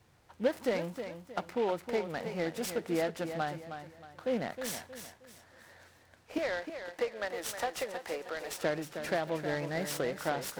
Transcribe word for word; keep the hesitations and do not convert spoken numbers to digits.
lifting a pool of pigment here just with the edge of my Kleenex. Here, the pigment is touching the paper and has started to travel very nicely across